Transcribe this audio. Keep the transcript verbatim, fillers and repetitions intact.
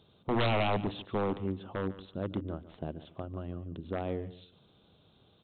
But while I destroyed his hopes, I did not satisfy my own desires.